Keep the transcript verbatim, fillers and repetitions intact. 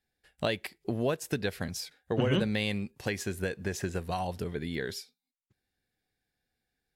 Like, what's the difference? Or what mm-hmm. are the main places that this has evolved over the years?